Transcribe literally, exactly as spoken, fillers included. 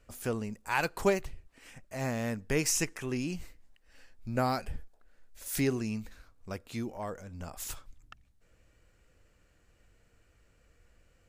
feeling adequate and basically not feeling like you are enough.